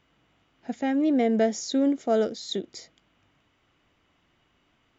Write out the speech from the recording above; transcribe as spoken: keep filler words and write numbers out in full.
her family members soon followed suit